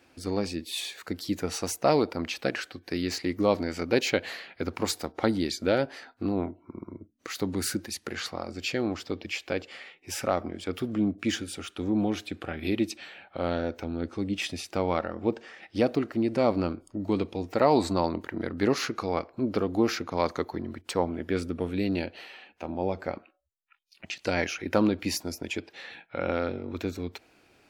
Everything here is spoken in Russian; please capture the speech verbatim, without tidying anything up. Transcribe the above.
залазить в какие-то составы, там читать что-то, если и главная задача это просто поесть, да, ну, чтобы сытость пришла. Зачем ему что-то читать и сравнивать? А тут, блин, пишется, что вы можете проверить э, там экологичность товара. Вот я только недавно, года полтора узнал, например, берешь шоколад, ну, дорогой шоколад какой-нибудь темный, без добавления там молока, читаешь, и там написано, значит, э, вот это вот